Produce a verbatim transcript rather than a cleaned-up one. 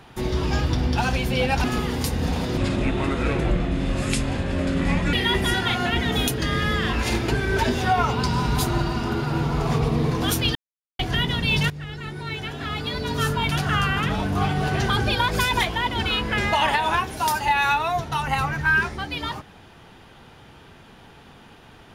อาร์ พี ซี นะครับ